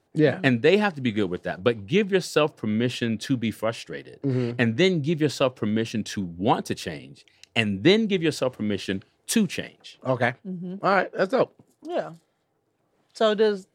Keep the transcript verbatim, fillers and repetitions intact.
Yeah. And they have to be good with that. But give yourself permission to be frustrated. Mm-hmm. And then give yourself permission to want to change. And then give yourself permission to change. Okay. Mm-hmm. All right. That's dope. Yeah. So does